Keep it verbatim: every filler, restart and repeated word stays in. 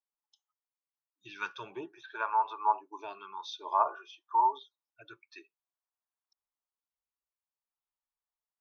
il va tomber puisque l'amendement du gouvernement sera, je suppose, adopté.